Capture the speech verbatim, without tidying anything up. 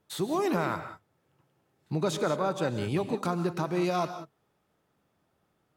すごいね。昔からばあちゃんによく噛んで食べや